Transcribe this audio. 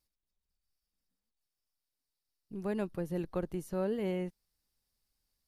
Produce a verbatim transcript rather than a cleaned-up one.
Bueno, pues el cortisol es